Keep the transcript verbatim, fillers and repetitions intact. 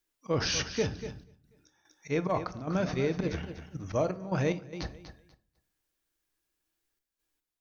Aske. Jeg vakna med feber, varm og heit.